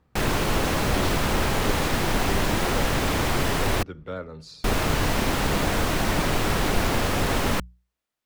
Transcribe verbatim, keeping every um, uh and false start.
The balance.